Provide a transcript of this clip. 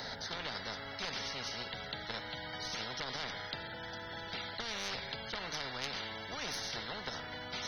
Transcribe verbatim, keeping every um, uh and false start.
车辆的电子信息的使用状态。对于状态为未使用的